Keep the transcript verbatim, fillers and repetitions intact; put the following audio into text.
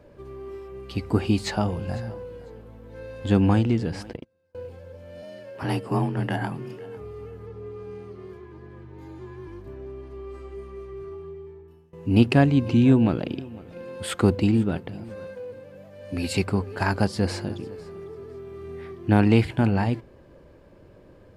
कि कोही छ होला जो मैले जस्तै मलाई गुवाउन डराउने। निकालिदियो मलाई उसको दिलबाट भिजेको कागज जसरी, न लेख्न लायक